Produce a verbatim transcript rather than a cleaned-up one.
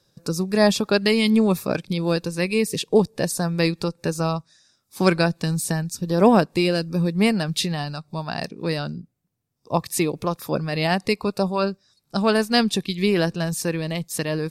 az ugrásokat, de ilyen nyúlfarknyi volt az egész, és ott eszembe jutott ez a Forgotten Sands, hogy a rohadt életben, hogy miért nem csinálnak ma már olyan akció-platformer játékot, ahol, ahol ez nem csak így véletlenszerűen egyszer elő